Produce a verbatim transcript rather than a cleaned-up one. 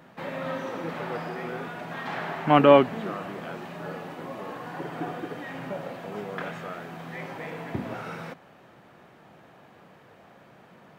Come on, dog.